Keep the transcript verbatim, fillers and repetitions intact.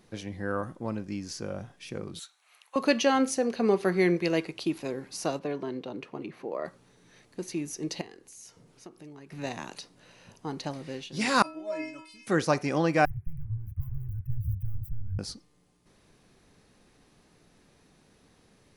Imagine here one of these uh, shows. Well, could John Sim come over here and be like a Kiefer Sutherland on twenty-four? Because he's intense. Something like that on television. Yeah, boy, you know, Kiefer's like the only guy.